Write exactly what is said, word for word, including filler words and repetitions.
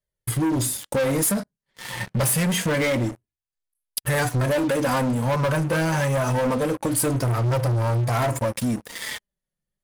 فلوس كويسه، بس هي مش في مجالي، هي في مجال بعيد عني. هو المجال ده هي هو مجال الكول سنتر عامه، هو انت عارفه اكيد.